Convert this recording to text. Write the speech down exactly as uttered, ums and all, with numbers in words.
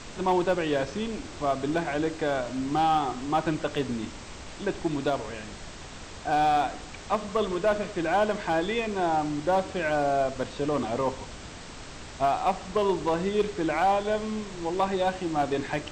لما متابع ياسين فبالله عليك ما ما تنتقدني إلا تكون متابعه يعني. أفضل مدافع في العالم حاليا مدافع برشلونة أروخو. أفضل ظهير في العالم والله يا أخي ما بينحكي.